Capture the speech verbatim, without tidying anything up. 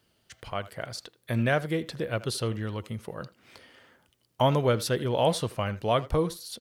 podcast and navigate to the episode you're looking for. On the website, you'll also find blog posts,